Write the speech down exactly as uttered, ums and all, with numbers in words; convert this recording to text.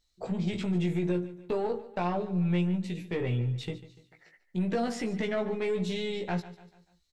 com um ritmo de vida totalmente diferente. Então, assim, tem algo meio de